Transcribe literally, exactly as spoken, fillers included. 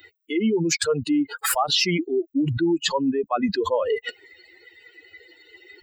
এই অনুষ্ঠানটি ফার্সি ও উর্দু ছন্দে পালিত হয়।